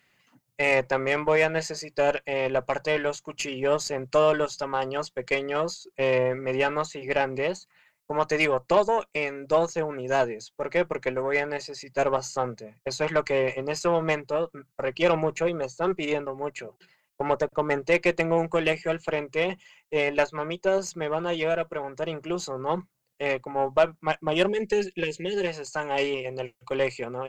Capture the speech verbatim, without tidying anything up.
Eh, también voy a necesitar eh, la parte de los cuchillos en todos los tamaños, pequeños, eh, medianos y grandes. Como te digo, todo en doce unidades. ¿Por qué? Porque lo voy a necesitar bastante. Eso es lo que en este momento requiero mucho y me están pidiendo mucho. Como te comenté que tengo un colegio al frente, eh, las mamitas me van a llegar a preguntar incluso, ¿no? Eh, como va, ma mayormente las madres están ahí en el colegio, ¿no?